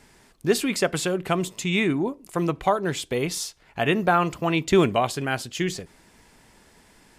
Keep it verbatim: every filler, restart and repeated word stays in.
This week's episode comes to you from the Partner Space at Inbound twenty-two in Boston, Massachusetts.